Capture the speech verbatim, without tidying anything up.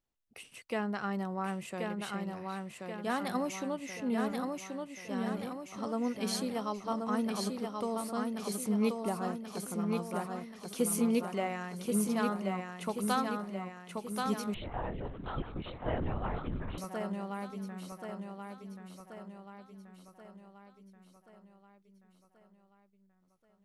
Küçükken de aynen varmış öyle bir şeyler. Aynen varmış öyle. Yani ama şunu düşünüyorum. Yani ama şunu düşünüyorum. Yani ama halamın eşiyle halam aynı alıklıkta olsa kesinlikle hayatta kalamazlar. Kesinlikle yani. Kesinlikle yani. Çoktan çoktan gitmişler. Dayanıyorlar bilmiyorum. Dayanıyorlar bilmiyorum. Dayanıyorlar bilmiyorum. Dayanıyorlar bilmiyorum. Dayanıyorlar bilmiyorum.